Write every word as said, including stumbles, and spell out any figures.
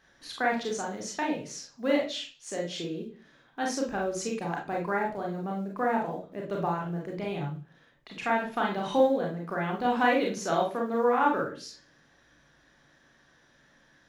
scratches on his face, which, said she, I suppose he got by grappling among the gravel at the bottom of the dam, to try to find a hole in the ground to hide himself from the robbers.